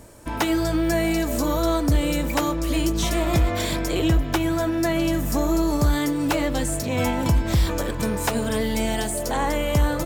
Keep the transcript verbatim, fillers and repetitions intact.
Любила на его, на его плече. Ты любила наяву, а не во сне. В этом феврале растаял